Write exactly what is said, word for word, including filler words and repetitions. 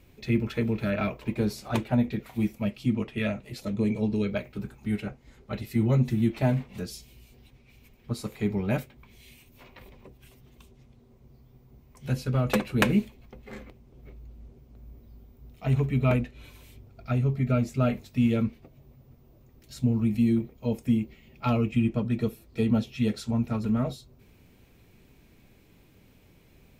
table table tie out, because I connect it with my keyboard here. It's not going all the way back to the computer, but if you want to, you can. There's lots of cable left. That's about it, really. I hope you guys I hope you guys liked the um, small review of the R O G Republic of Gamers G X one thousand mouse.